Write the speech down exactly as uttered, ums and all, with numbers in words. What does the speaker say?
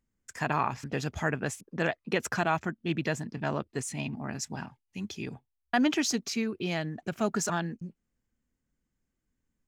cut off. There's a part of us that gets cut off or maybe doesn't develop the same or as well. Thank you. I'm interested too in the focus on